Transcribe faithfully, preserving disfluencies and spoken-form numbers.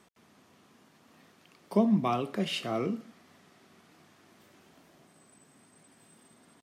Com va el queixal?